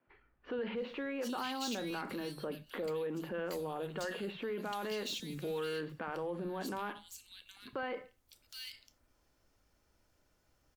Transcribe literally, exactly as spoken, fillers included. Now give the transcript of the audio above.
So the history of the island, I'm not going to like go into a lot of dark history about it, wars, battles, and whatnot. But